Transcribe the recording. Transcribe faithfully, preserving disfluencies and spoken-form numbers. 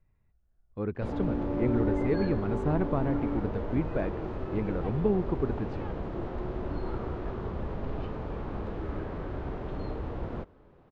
ஒரு கஸ்டமர் எங்களோட சேவையை மனசார பாராட்டி கொடுத்த ஃபீட்பேக் எங்களை ரொம்ப ஊக்கப்படுத்துச்சு.